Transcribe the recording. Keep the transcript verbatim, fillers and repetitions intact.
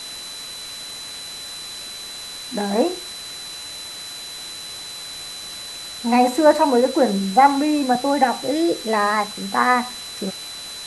Đấy. Ngày xưa trong mấy cái quyển zombie mà tôi đọc ấy là chúng ta